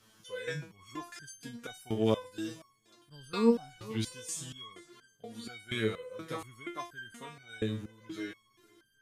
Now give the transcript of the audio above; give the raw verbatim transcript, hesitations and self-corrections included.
Joël, bonjour Christine Taforo-Hardy. Bonjour. Juste ici, euh, on vous avait euh, interviewé par téléphone et vous nous avez